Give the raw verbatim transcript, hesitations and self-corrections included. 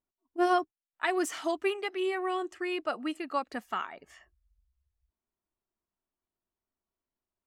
Well, I was hoping to be around three, but we could go up to five.